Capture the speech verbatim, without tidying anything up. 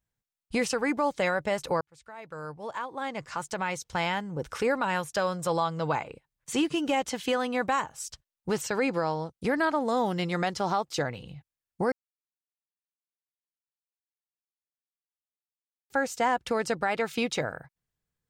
Your Cerebral therapist or prescriber will outline a customized plan with clear milestones along the way, so you can get to feeling your best. With Cerebral, you're not alone in your mental health journey. We're first step towards a brighter future.